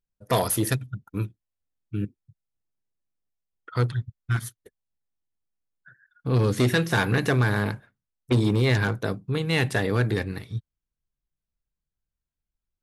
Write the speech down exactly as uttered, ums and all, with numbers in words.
ต่อซีซั่นสามอืมเข้าใจเออซีซั่นสามน่าจะมาปีนี้ครับแต่ไม่แน่ใจว่าเดือนไหน